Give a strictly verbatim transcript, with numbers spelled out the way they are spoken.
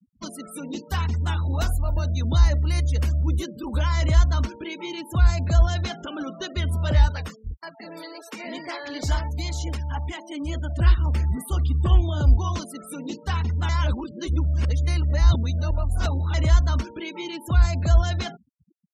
Все не так, нахуй, освободи мои плечи. Будет другая рядом, прибери в своей голове, там лютый беспорядок. Не так лежат вещи, опять я не дотрахал. Высокий тон в моем голосе, все не так, нахуй, грудь даю. Эштель фэм, идем во все ухо рядом, прибери в своей голове.